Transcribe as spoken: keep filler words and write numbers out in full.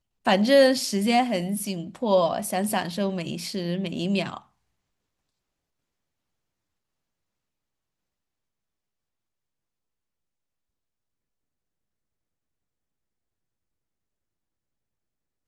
反正时间很紧迫，想享受每一时每一秒。